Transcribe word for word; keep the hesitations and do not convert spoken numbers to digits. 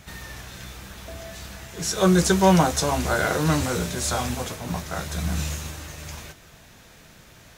It's on the tip of my tongue, but I remember that this is Mortal Kombat character name.